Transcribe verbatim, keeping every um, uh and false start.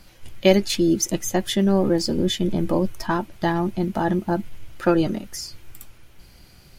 It achieves exceptional resolution in both top-down and bottom-up proteomics.